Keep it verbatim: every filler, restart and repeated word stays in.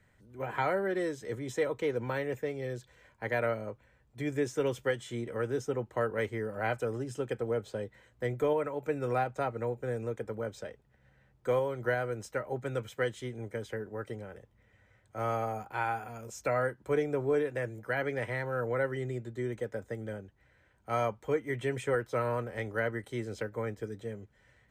However it is, if you say, okay, the minor thing is I got to do this little spreadsheet or this little part right here, or I have to at least look at the website, then go and open the laptop and open and look at the website. Go and grab and start, open the spreadsheet and start working on it. Uh, uh, start putting the wood and then grabbing the hammer or whatever you need to do to get that thing done. Uh, put your gym shorts on and grab your keys and start going to the gym.